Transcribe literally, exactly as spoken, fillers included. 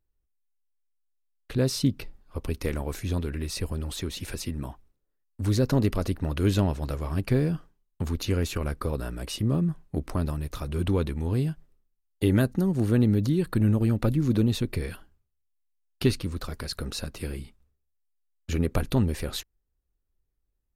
Classique, reprit-elle en refusant de le laisser renoncer aussi facilement. Vous attendez pratiquement deux ans avant d'avoir un cœur, vous tirez sur la corde un maximum, au point d'en être à deux doigts de mourir, et maintenant vous venez me dire que nous n'aurions pas dû vous donner ce cœur. Qu'est-ce qui vous tracasse comme ça, Terry? Je n'ai pas le temps de me faire suivre.